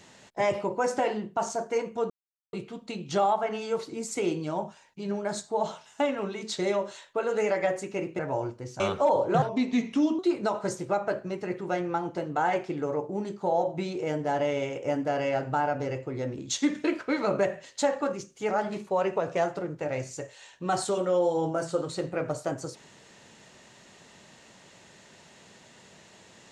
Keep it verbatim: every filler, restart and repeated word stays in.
Ecco, questo è il passatempo di tutti i giovani. Io insegno in una scuola, in un liceo, quello dei ragazzi che ripete volte, sai? Ah, Oh, l'hobby di tutti, no, questi qua, per- mentre tu vai in mountain bike, il loro unico hobby è andare, è andare al bar a bere con gli amici. Per cui, vabbè, cerco di tirargli fuori qualche altro interesse, ma sono, ma sono sempre abbastanza